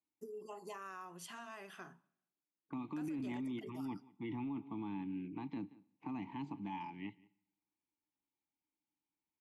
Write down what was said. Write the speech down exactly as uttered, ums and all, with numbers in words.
ดูยาวๆใช่ค่ะก็ก็ก็ส่วนใหญ่เดือนเนี้ยก็จะเป็นแบบมีทั้งหมดมีทั้งหมดประมาณน่าจะเท่าไหร่ห้าสัปดาห์ไหม